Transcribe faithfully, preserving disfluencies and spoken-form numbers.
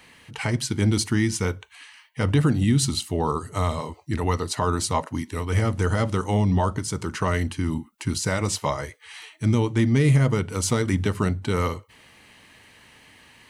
types of industries that have different uses for, uh, you know, whether it's hard or soft wheat. You know, they have they have their own markets that they're trying to to satisfy, and though they may have a, a slightly different uh,